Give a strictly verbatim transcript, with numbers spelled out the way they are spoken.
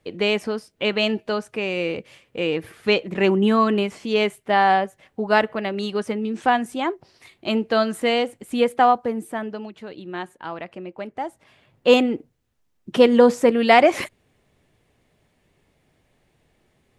de esos eventos que, eh, fe- reuniones, fiestas, jugar con amigos en mi infancia. Entonces, sí estaba pensando mucho y más ahora que me cuentas, en que los celulares